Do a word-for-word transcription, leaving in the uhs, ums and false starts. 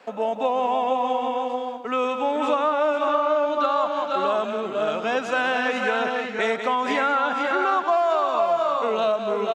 bonbon, le bon vendeur, l'amour réveille, et quand vient l'aurore, l'amour